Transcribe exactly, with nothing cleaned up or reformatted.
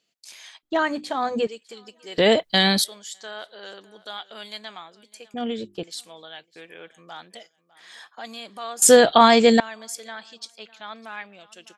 Yani çağın gerektirdikleri, eee, sonuçta, eee, bu da önlenemez bir teknolojik gelişme olarak görüyorum ben de. Hani, bazı aileler mesela hiç ekran vermiyor